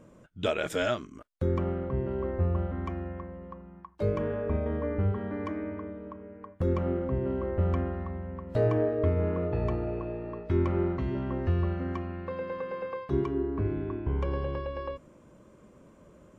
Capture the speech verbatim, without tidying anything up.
F M.